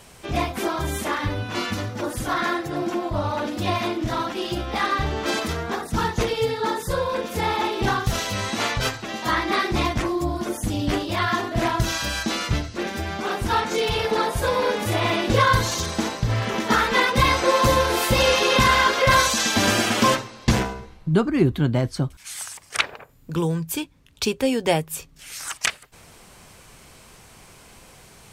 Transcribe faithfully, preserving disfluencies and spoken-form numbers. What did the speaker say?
Dobro jutro, deco. Glumci čitaju deci.